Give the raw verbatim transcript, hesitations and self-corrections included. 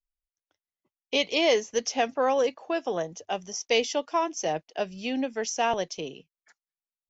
It is the temporal equivalent of the spatial concept of universality.